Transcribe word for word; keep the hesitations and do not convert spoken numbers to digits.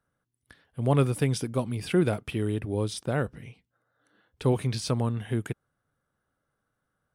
And one of the things that got me through that period was therapy. Talking to someone who could